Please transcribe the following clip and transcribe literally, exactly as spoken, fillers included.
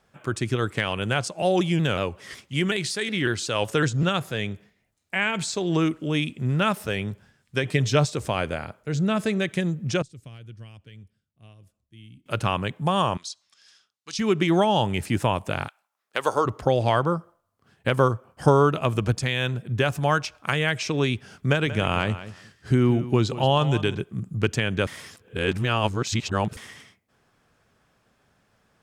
particular account, and that's all you know. You may say to yourself, there's nothing, absolutely nothing that can justify that. There's nothing that can justify the dropping of the atomic bombs. But you would be wrong if you thought that. Ever heard of Pearl Harbor? Ever heard of the Bataan Death March? I actually met a met guy, a guy who, who was, was on, on the, the Bataan Death March.